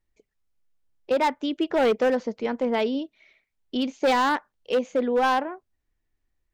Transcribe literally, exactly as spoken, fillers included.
era típico de todos los estudiantes de ahí irse a ese lugar